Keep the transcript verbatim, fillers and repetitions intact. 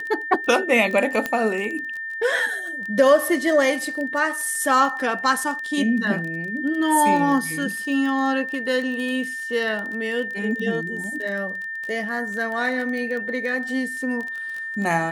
Também, agora que eu falei. Doce de leite com paçoca, paçoquita. Uhum, Nossa sim. senhora, que delícia! Meu Deus do Uhum. céu. Tem razão. Ai, amiga, brigadíssimo. Não.